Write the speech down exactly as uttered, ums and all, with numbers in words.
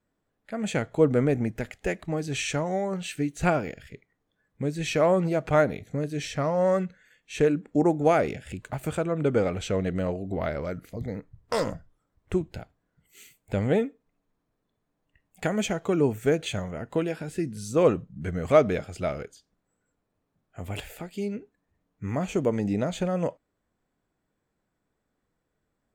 כמה שהכל באמת מתקתק כמו איזה שעון שוויצרי, אחי. כמו איזה שעון יפני, כמו איזה שעון של אורוגוואי, אחי. אף אחד לא מדבר על השעונים מאורוגוואי, אבל פאקינג, אה, טוטה. אתה מבין? כמה שהכל עובד שם, והכל יחסית זול, במיוחד ביחס לארץ. אבל פאקינג, משהו במדינה שלנו